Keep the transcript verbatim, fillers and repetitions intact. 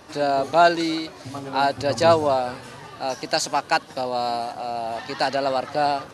Ada Bali, ada Jawa, kita sepakat bahwa kita adalah warga